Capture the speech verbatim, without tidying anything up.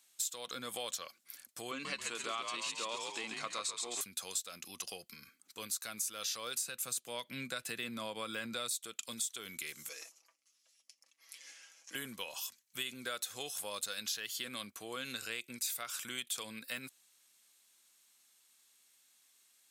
Dort in Water. Polen hätte datig doch den Katastrophentoast an udropen. Bundeskanzler Scholz hätt versprochen, dass er den Norberländers düt uns dön geben will. Lüneburg. Wegen dat Hochwater in Tschechien und Polen regend Fachlüt und en